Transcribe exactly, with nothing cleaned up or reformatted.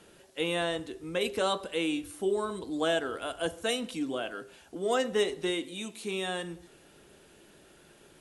and make up a form letter, a, a thank you letter, one that, that you can